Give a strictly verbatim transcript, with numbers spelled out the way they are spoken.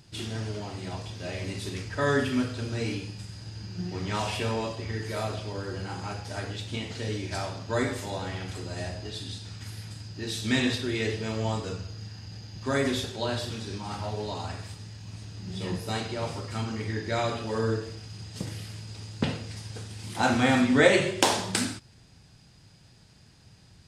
Each and every one of y'all today, and it's an encouragement to me when y'all show up to hear God's word, and I, I, I just can't tell you how grateful I am for that. This is this ministry has been one of the greatest blessings in my whole life. So thank y'all for coming to hear God's word. All right, ma'am, you ready?